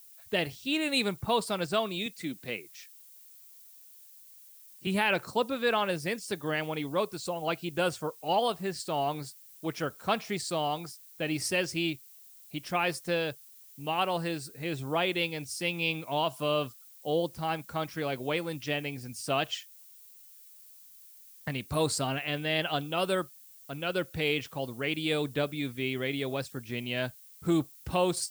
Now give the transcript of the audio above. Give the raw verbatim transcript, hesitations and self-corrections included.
that he didn't even post on his own YouTube page. He had a clip of it on his Instagram when he wrote the song, like he does for all of his songs, which are country songs that he says he he tries to model his his writing and singing off of old-time country like Waylon Jennings and such. And he posts on it. And then another another page called Radio W V, Radio West Virginia, who posts